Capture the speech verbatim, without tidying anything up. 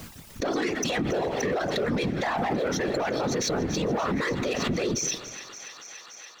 Todo el tiempo lo atormentaban los recuerdos de su antigua amante Daisy.